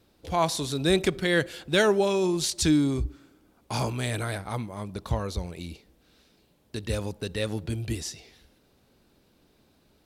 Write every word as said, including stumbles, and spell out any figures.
apostles and then compare their woes to, oh man, I, I'm, I'm the car's on E. The devil, the devil been busy.